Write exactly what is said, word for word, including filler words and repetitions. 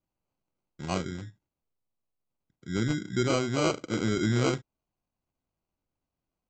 Yani benim biraz da e, üniversite